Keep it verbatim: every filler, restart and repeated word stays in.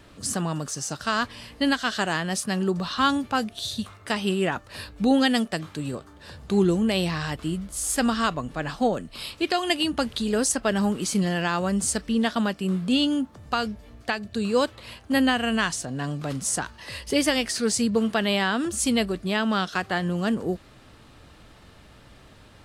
sa mga magsasaka na nakakaranas ng lubhang pagkahirap bunga ng tagtuyot, tulong na ihahatid sa mahabang panahon. Ito ang naging pagkilos sa panahong isinalarawan sa pinakamatinding pagtagtuyot na naranasan ng bansa. Sa isang eksklusibong panayam, sinagot niya ang mga katanungan ukol